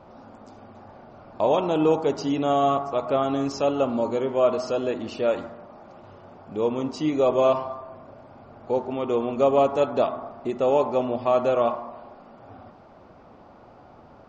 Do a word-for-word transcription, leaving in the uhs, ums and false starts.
a wannan lokaci na tsakanin sallar magariba da sallar isha'i domin ci gaba ko kuma domin gabatar da ita wagga muhadara